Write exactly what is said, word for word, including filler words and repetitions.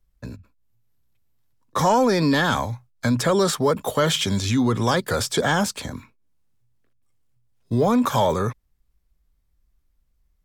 Call in now and tell us what questions you would like us to ask him. One caller